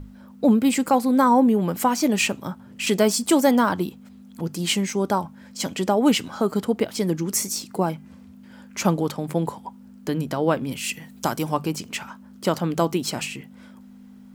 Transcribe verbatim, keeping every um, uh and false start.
我们必须告诉娜奥米我们发现了什么，史黛西就在那里。我低声说道，想知道为什么赫克托表现得如此奇怪。穿过通风口，等你到外面时，打电话给警察，叫他们到地下室。